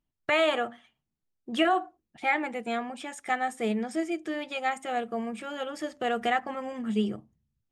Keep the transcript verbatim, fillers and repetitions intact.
Pero yo realmente tenía muchas ganas de ir. No sé si tú llegaste a ver con muchos de luces, pero que era como en un río.